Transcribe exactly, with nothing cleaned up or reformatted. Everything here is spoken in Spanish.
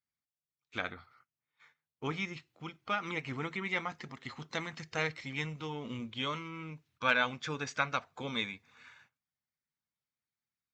claro. Oye, disculpa, mira, qué bueno que me llamaste porque justamente estaba escribiendo un guión para un show de stand-up comedy.